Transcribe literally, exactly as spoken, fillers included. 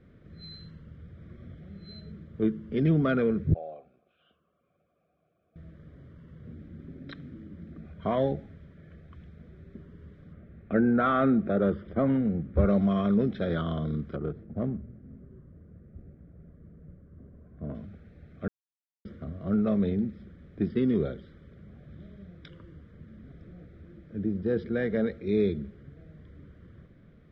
with innumerable forms. How? Annantarastham paramanuchayantarastham. Anna means this universe. It is just like an egg.